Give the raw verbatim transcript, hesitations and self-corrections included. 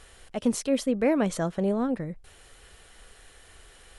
I can scarcely bear myself any longer.